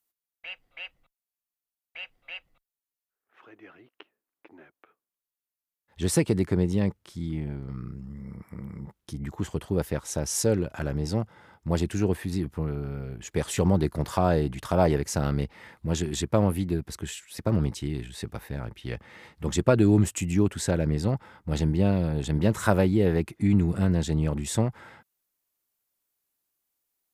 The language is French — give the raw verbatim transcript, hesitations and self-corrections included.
Frédéric Knepp. Je sais qu'il y a des comédiens qui, euh, qui du coup se retrouvent à faire ça seuls à la maison. Moi, j'ai toujours refusé. Pour le- je perds sûrement des contrats et du travail avec ça, hein, mais moi, je j'ai pas envie de, parce que je- c'est pas mon métier, je sais pas faire. Et puis, euh, donc, j'ai pas de home studio, tout ça à la maison. Moi, j'aime bien, euh, j'aime bien travailler avec une ou un ingénieur du son.